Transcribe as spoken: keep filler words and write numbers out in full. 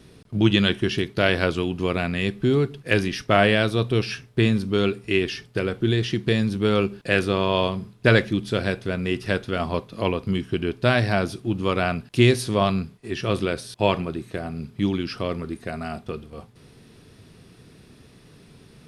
Bugyi nagyközség tájháza udvarán épült, ez is pályázatos pénzből és települési pénzből. Ez a Teleki utca hetvennégy hetvenhat alatt működő tájház udvarán kész van, és az lesz harmadikán, július harmadikán átadva.